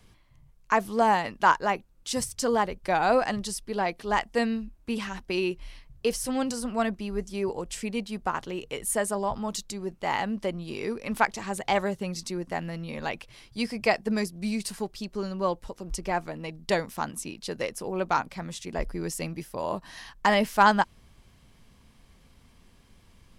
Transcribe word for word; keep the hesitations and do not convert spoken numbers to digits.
I've learned that, like, just to let it go and just be like, let them be happy. If someone doesn't want to be with you or treated you badly, it says a lot more to do with them than you. In fact, it has everything to do with them than you. Like, you could get the most beautiful people in the world, put them together, and they don't fancy each other. It's all about chemistry, like we were saying before. And I found that